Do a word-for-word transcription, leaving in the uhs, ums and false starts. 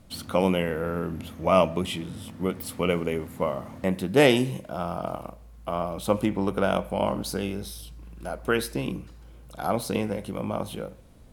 culinary herbs, wild bushes, roots, whatever they require. And today, uh, uh, some people look at our farm and say it's not pristine. I don't say anything, I keep my mouth shut.